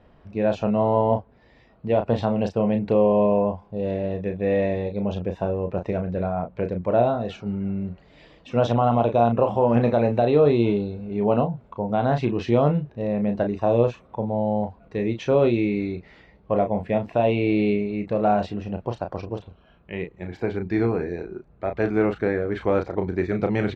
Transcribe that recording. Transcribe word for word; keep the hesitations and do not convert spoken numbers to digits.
Quieras o no, llevas pensando en este momento eh, desde que hemos empezado prácticamente la pretemporada. Es un, es una semana marcada en rojo en el calendario y, y bueno, con ganas, ilusión, eh, mentalizados como te he dicho y con la confianza y, y todas las ilusiones puestas, por supuesto. Eh, en este sentido, el papel de los que habéis jugado esta competición también es